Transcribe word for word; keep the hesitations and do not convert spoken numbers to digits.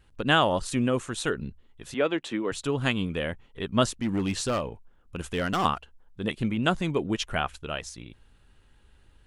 But now I'll soon know for certain. If the other two are still hanging there, it must be really so. But if they are not, then it can be nothing but witchcraft that I see.